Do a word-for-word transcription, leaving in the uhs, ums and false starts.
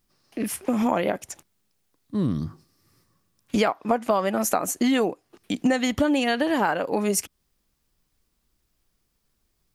Harjakt. Mm. Ja, vart var vi någonstans? Jo, när vi planerade det här och vi sk-